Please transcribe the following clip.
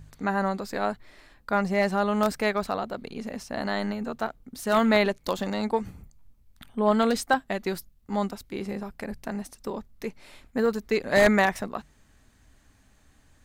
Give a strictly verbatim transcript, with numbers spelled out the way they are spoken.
Mähän on tosiaan kans jeesaillut noissa Kekosalata-biiseissä ja näin, niin tota, se on meille tosi niinku luonnollista, että just montas biisiä Sakke nyt tänne se tuotti. Me tuotettiin, emme jaksa